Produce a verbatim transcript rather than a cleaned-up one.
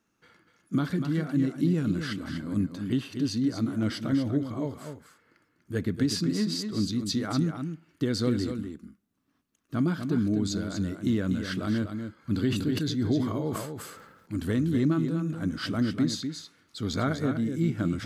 Mache dir eine eherne Schlange und richte sie an einer Stange hoch auf. Wer gebissen ist und sieht sie an, der soll leben. Da machte Mose eine eherne Schlange und richtete sie hoch auf. Und wenn jemanden eine Schlange biss, so sah er die eherne